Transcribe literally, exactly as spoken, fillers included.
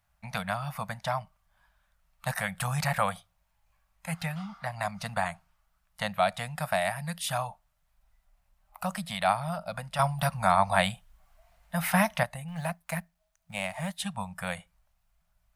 tụi nó vào bên trong. Nó gần chui ra rồi. Cái trứng đang nằm trên bàn. Trên vỏ trứng có vẻ nứt sâu. Có cái gì đó ở bên trong đang ngọ nguậy. Nó phát ra tiếng lách cách, nghe hết sức buồn cười.